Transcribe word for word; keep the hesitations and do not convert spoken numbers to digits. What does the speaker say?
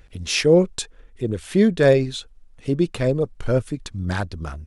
In short, in a few days he became a perfect madman.